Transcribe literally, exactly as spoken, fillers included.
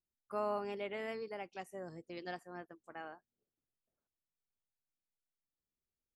Con el héroe débil de la clase dos estoy viendo la segunda temporada.